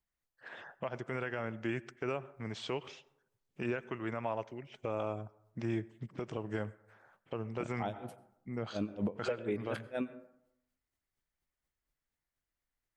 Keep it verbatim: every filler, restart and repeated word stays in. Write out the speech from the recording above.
واحد يكون راجع من البيت كده من الشغل، ياكل وينام على طول، فدي بتضرب جامد. فلازم عارف، نخ... انا بقول لك نخلي بالنا. بيتخن.